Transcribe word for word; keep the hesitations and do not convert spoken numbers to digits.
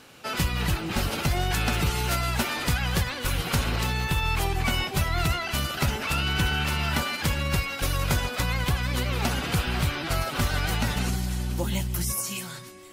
Боль отпустила,